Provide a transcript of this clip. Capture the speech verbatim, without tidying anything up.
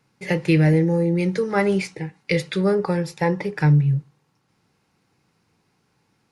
La iniciativa del movimiento humanista estuvo en constante cambio.